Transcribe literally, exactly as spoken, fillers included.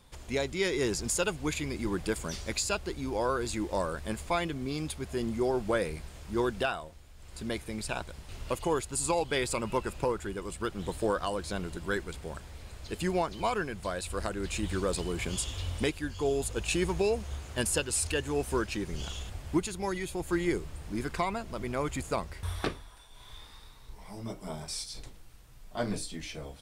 The idea is, instead of wishing that you were different, accept that you are as you are and find a means within your way, your Tao, to make things happen. Of course, this is all based on a book of poetry that was written before Alexander the Great was born. If you want modern advice for how to achieve your resolutions, make your goals achievable and set a schedule for achieving them. Which is more useful for you? Leave a comment, let me know what you think. Home at last. I missed you, Shelf.